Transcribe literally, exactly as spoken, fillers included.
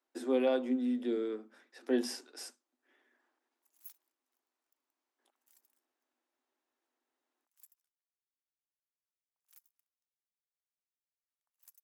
Voilà, d'une île de, qui s'appelle S- S-